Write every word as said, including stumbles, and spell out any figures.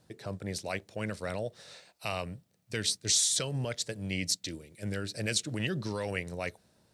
companies like Point of Rental, um, there's there's so much that needs doing, and there's and it's when you're growing like